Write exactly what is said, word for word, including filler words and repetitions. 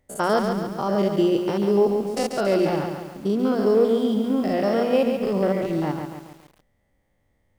ಆಗ ಅವರಿಗೆ ಅಯ್ಯೋ ಪುಟ್ಟಪ್ಪಗಳೆಲ್ಲ, ನಿಮ್ಮ ದೋಣಿ ಇನ್ನೂ ದಡವನ್ನೇ ಬಿಟ್ಟು ಹೊರಟಿಲ್ಲ.